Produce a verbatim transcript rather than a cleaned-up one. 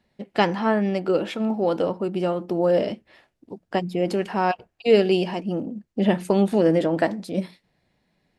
感叹那个生活的会比较多诶，我感觉就是他阅历还挺有点丰富的那种感觉。